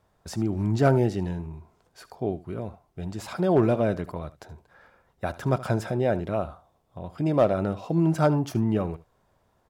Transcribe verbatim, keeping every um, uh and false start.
가슴이 웅장해지는 스코어고요. 왠지 산에 올라가야 될 것 같은 야트막한 산이 아니라 어, 흔히 말하는 험산준령,